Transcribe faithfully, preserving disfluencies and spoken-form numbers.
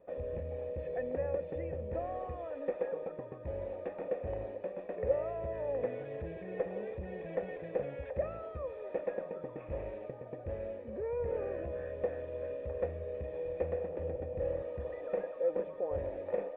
And now she's gone. Gone. Gone. At which point